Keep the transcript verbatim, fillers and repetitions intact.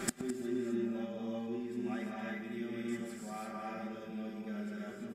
Please leave a life video and subscribe. I know you guys have